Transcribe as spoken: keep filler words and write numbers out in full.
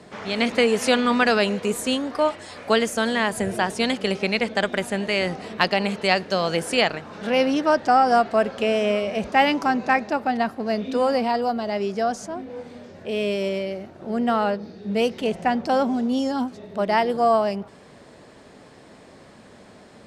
Y en esta edición número veinticinco, ¿cuáles son las sensaciones que les genera estar presentes acá en este acto de cierre? Revivo todo porque estar en contacto con la juventud es algo maravilloso. Eh, uno ve que están todos unidos por algo en